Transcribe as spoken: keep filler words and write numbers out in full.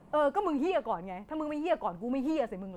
เออก็มึงเหี้ยก่อนไงถ้ามึงไม่เหี้ยก่อนกูไม่เหี้ยใส่มึง